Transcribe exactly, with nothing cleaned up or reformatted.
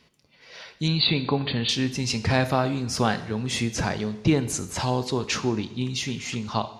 音讯工程师进行开发运算，容许采用电子操作处理音讯讯号。